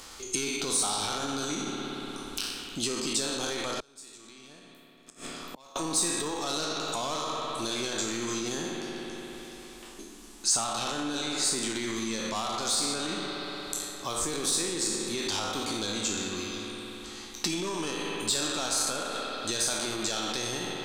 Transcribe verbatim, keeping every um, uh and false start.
एक तो साधारण नली जो कि जल भरे बर्तन से जुड़ी है और उनसे दो अलग और नलियाँ जुड़ी हुई हैं। साधारण नली से जुड़ी हुई है पारदर्शी नली और फिर उससे ये धातु की नली जुड़ी हुई है। तीनों में जल का स्तर जैसा कि हम जानते हैं